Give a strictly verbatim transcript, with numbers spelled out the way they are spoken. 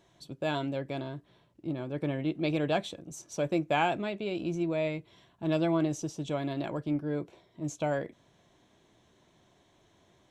with them, they're gonna, you know, they're gonna make introductions. So I think that might be an easy way. Another one is just to join a networking group and start